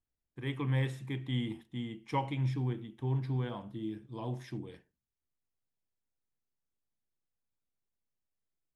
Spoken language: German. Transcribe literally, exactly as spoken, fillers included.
regelmäßiger die, die Jogging-Schuhe, die Turnschuhe an, die Laufschuhe.